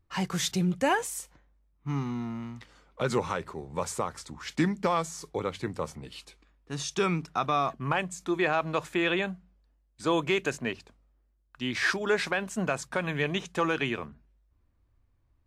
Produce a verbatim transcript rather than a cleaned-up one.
Heiko, stimmt das? Hm. Also Heiko, was sagst du? Stimmt das oder stimmt das nicht? Das stimmt, aber... Meinst du, wir haben noch Ferien? So geht es nicht. Die Schule schwänzen, das können wir nicht tolerieren.